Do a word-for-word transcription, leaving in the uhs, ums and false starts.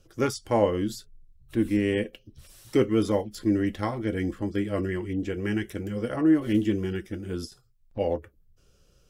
this pose to get good results in retargeting from the Unreal Engine mannequin. Now the Unreal Engine mannequin is odd.